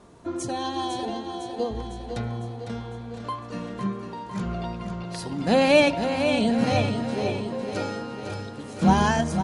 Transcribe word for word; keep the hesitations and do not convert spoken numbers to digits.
Time go, so make me, make me flies.